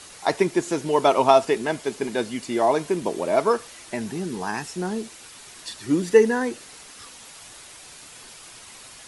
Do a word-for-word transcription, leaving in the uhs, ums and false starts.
I think this says more about Ohio State and Memphis than it does U T Arlington, but whatever. And then last night, Tuesday night,